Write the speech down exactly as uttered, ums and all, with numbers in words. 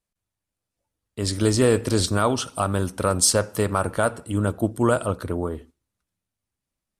Església de tres naus amb el transsepte marcat i una cúpula al creuer.